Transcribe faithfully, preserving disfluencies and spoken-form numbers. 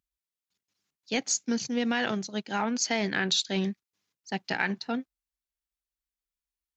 Jetzt müssen wir mal unsere grauen Zellen anstrengen, sagte Anton.